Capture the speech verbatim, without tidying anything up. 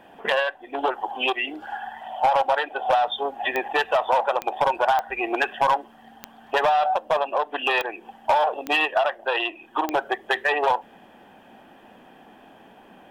illegal bukiyiri horumarinta saaso jiditeeta soo kala mufuran ganacsiga minid furan dhibaato badan oo bileerin oo inay aragtay gurmad degdeg ah